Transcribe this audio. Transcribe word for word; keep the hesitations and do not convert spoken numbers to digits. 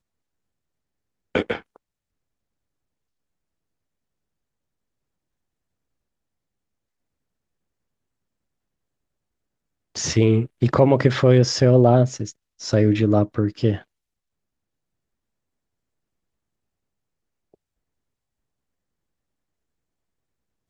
Sim. E como que foi o seu lá? Você saiu de lá por quê?